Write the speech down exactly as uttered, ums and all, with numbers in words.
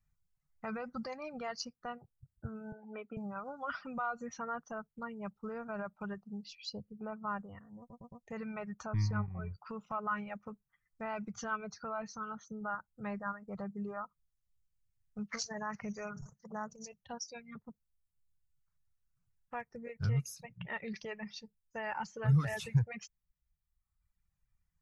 Ya ve bu deneyim gerçekten ım, mi bilmiyorum ama bazı insanlar tarafından yapılıyor ve rapor edilmiş bir şekilde var yani. Derin meditasyon, Hmm. uyku falan yapıp veya bir travmatik olay sonrasında meydana gelebiliyor. Bunu merak ediyorum. Mesela bir meditasyon yapıp farklı bir ülkeye Evet. gitmek, e, ülkeye demişim, veya astral seyahate gitmek